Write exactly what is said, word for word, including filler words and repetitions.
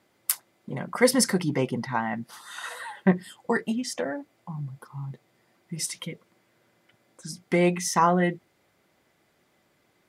you know, Christmas cookie baking time. Or Easter. Oh my god. I used to get this big, solid